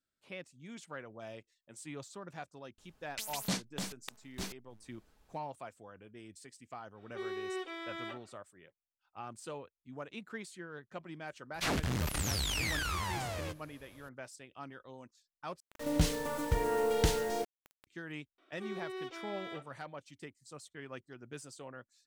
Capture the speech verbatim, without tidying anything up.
can't use right away. And so you'll sort of have to like keep that off in the distance until you're able to qualify for it at age sixty-five or whatever it is that the rules are for you. Um, so you want to increase your company match or match your company match. You want to increase any money that you're investing on your own outside security, and you have control over how much you take to Social Security, like you're the business owner,